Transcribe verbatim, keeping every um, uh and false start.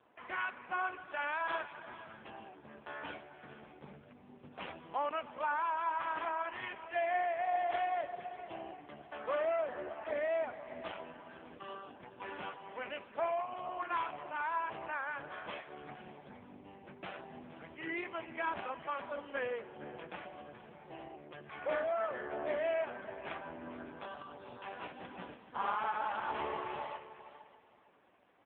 Got sunshine on a cloudy day. Oh, yeah. When it's cold outside now, even got the month of May. Oh, yeah. I